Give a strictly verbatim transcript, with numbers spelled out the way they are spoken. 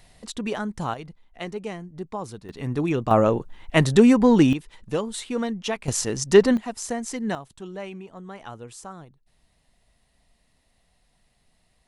It's to be untied and again deposited in the wheelbarrow. And do you believe those human jackasses didn't have sense enough to lay me on my other side?